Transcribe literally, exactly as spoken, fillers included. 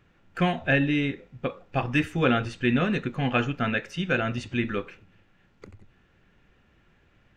quand elle est, par défaut, elle a un display none, et que quand on rajoute un active, elle a un display block.